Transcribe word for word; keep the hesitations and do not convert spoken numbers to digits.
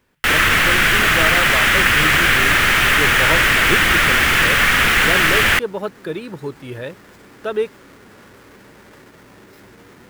प्रस्तुति द्वारा वापस भेजी हुई जो बहुत अधिक कुचलती है या नेट के बहुत करीब होती है, तब एक